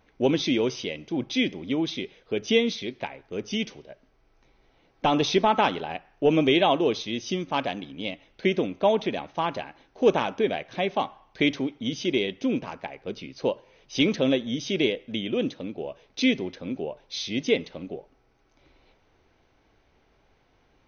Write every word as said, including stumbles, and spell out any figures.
我们是有显著制度优势和坚实改革基础的。党的十八大以来，我们围绕落实新发展理念，推动高质量发展，扩大对外开放，推出一系列重大改革举措，形成了一系列理论成果、制度成果、实践成果。